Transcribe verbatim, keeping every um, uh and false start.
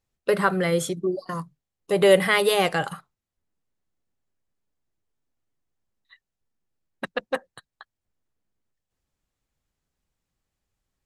ไปทำอะไรชิบูย่าไปเดินห้าแยกกันเหรอ